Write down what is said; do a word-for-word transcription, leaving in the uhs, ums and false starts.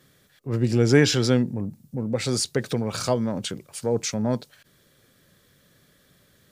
ובגלל זה יש על זה, מולבש איזה ספקטרום רחב מאוד של הפרעות שונות.